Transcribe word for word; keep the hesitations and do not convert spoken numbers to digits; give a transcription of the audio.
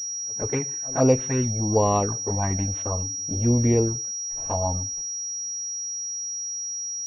Okay, uh, let's say you are providing some U D L from